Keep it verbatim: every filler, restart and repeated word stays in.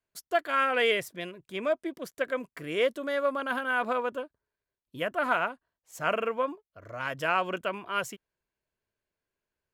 पुस्तकालयेऽस्मिन् किमपि पुस्तकं क्रेतुमेव मनः न अभवत्, यतः सर्वं रजावृतम् आसीत्।